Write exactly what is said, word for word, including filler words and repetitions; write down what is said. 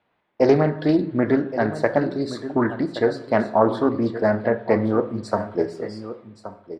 Elementary, middle and secondary school teachers can also be granted tenure in some places.